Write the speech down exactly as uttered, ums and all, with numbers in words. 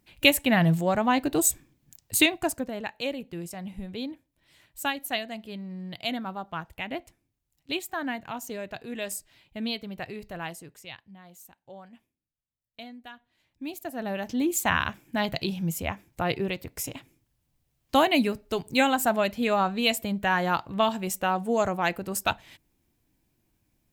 Keskinäinen vuorovaikutus. Synkkasko teillä erityisen hyvin? Sait sä jotenkin enemmän vapaat kädet? Listaa näitä asioita ylös ja mieti, mitä yhtäläisyyksiä näissä on. Entä mistä sä löydät lisää näitä ihmisiä tai yrityksiä? Toinen juttu, jolla sä voit hioa viestintää ja vahvistaa vuorovaikutusta,